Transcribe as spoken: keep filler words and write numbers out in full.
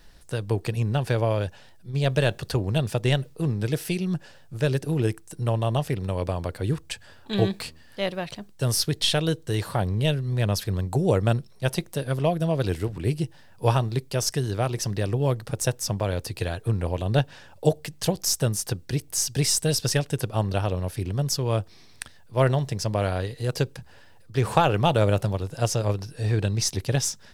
boken innan, för jag var mer beredd på tonen, för att det är en underlig film, väldigt olikt någon annan film Noah Baumbach har gjort. Mm, och det är det verkligen. Den switchar lite i genre medan filmen går, men jag tyckte överlag den var väldigt rolig, och han lyckas skriva liksom dialog på ett sätt som bara jag tycker är underhållande, och trots dens typ brister, speciellt i typ andra halvan av filmen, så var det någonting som bara, jag typ blev charmad över att den var lite, alltså av hur den misslyckades.